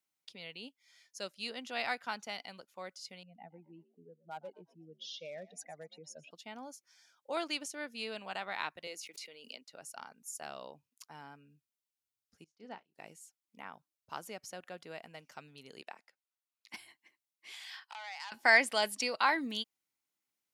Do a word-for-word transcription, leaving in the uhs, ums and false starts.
community. So if you enjoy our content and look forward to tuning in every week, we would love it if you would share Discover to your social channels or leave us a review in whatever app it is you're tuning into us on. So um, please do that, you guys. Now, pause the episode, go do it, and then come immediately back. All right, at first, let's do our meet.